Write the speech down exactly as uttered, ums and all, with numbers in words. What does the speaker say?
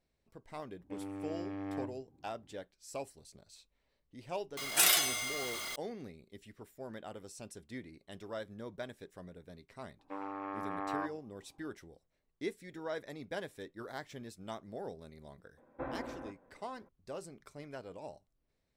propounded was full, total, abject selflessness. He held that an action is moral only if you perform it out of a sense of duty and derive no benefit from it of any kind, neither material nor spiritual. If you derive any benefit, your action is not moral any longer. Actually, Kant doesn't claim that at all.